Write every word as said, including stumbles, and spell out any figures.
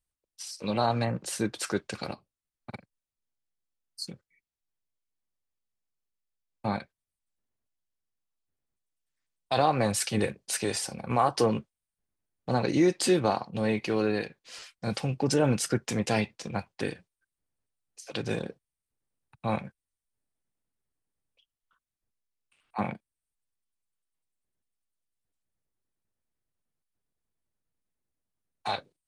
そのラーメンスープ作ってから。そうはい。あ、ラーメン好きで、好きでしたね。まあ、あと、まあなんか YouTuber の影響で、なんか豚骨ラーメン作ってみたいってなって、それで、はい、はい、はい。